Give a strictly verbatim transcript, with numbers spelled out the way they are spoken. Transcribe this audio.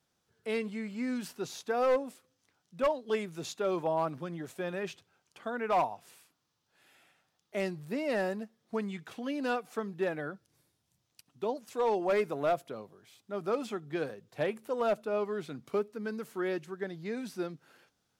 and you use the stove, don't leave the stove on when you're finished. Turn it off. And then when you clean up from dinner, don't throw away the leftovers. No, those are good. Take the leftovers and put them in the fridge. We're going to use them